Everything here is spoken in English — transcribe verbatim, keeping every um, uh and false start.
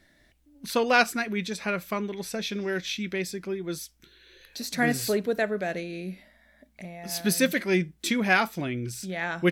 So last night we just had a fun little session where she basically was just trying was to sleep with everybody. And specifically two halflings. Yeah. Which